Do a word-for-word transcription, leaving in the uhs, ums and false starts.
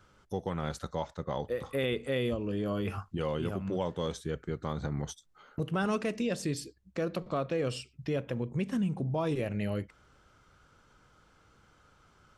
kokonaista kahta kautta. Ei, ei, ei ollut jo ihan. Joo, joku ihan puolitoista jep, jotain semmoista. Mutta mä en oikein tiedä, siis kertokaa te, jos tiedätte, mutta mitä niin kuin Bayerni oikein